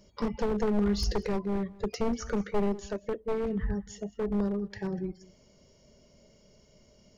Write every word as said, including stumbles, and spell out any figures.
Although they marched together, the teams competed separately and had separate medal tallies.